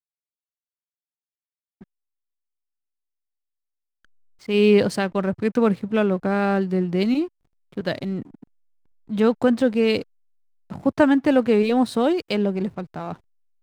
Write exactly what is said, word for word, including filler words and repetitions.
Sí, o sea, con respecto, por ejemplo, al local del Denny, chuta, en- yo encuentro que justamente lo que vivimos hoy es lo que le faltaba.